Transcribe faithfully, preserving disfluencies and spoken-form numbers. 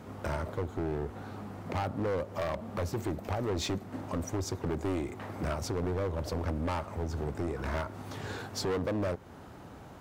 นะก็คือพาร์ทเนอร์เอ่อ Pacific Partnership on Food Security นะซึ่งอันนี้ก็ความสำคัญมาก Food Security นะฮะส่วนตำแหน่ง